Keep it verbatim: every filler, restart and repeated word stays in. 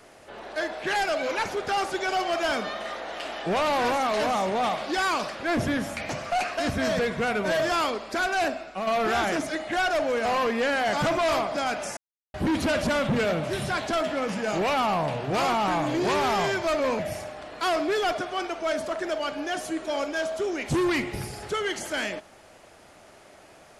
Incredible. Let's put our hands together for them. Wow, wow, wow, wow. Yo. This is, this is incredible. Hey, yo, Charlie. All right. This is incredible, yo. Oh, yeah. I Come on. That. Future champions. Future champions, yeah. Wow, wow, Unbelievable. wow. Our Mila Wonder Boy is talking about next week or next two weeks. Two weeks. Two weeks time.